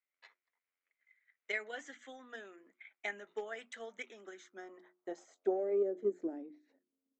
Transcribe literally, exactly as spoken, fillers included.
There was a full moon, and the boy told the Englishman the story of his life.